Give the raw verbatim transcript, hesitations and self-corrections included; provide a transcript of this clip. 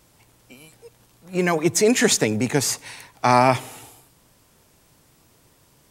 you know, it's interesting because uh,